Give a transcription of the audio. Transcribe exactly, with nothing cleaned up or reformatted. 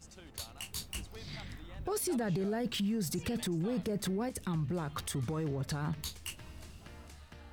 Osi that they like use the kettle wey get white and black to boil water.